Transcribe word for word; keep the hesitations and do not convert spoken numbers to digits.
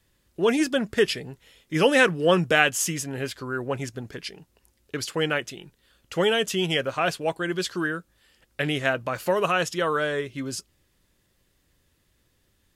When he's been pitching, he's only had one bad season in his career when he's been pitching. It was twenty nineteen. twenty nineteen, he had the highest walk rate of his career, and he had by far the highest E R A. He was